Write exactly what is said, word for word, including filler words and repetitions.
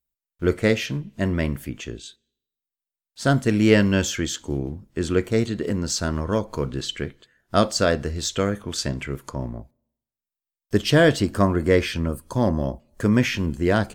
Location and main features. Sant Elia Nursery School is located in the San Rocco district, outside the historical centre of Como. The Charity Congregation of Como commissioned the architect